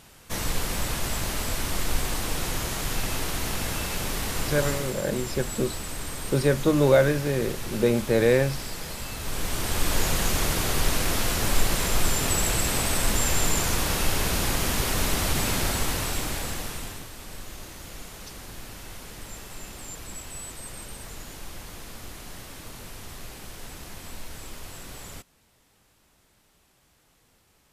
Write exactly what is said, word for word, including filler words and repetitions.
Ser hay ciertos, pues, ciertos lugares de, de interés.